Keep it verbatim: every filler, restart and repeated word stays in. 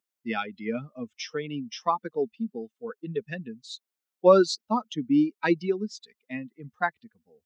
The idea of training tropical people for independence was thought to be idealistic and impracticable.